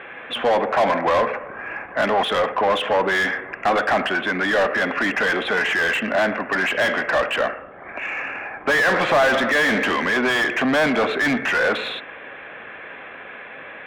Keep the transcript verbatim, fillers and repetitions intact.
for the Commonwealth, and also, of course, for the other countries in the European Free Trade Association and for British agriculture. They emphasized again to me the tremendous interest